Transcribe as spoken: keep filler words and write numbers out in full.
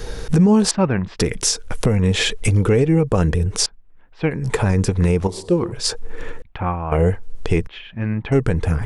The more southern states furnish in greater abundance certain kinds of naval stores, tar, pitch, and turpentine.